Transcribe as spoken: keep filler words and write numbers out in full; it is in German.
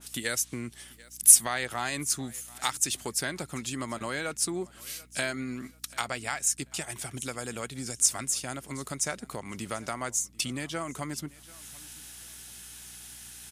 die ersten zwei Reihen zu achtzig Prozent, da kommt natürlich immer mal neue dazu. Ähm, aber ja, es gibt ja einfach mittlerweile Leute, die seit zwanzig Jahren auf unsere Konzerte kommen und die waren damals Teenager und kommen jetzt mit